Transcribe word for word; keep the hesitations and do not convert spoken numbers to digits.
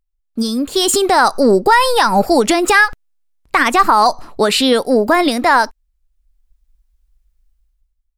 您贴心的五官养护专家。大家好，我是五官灵的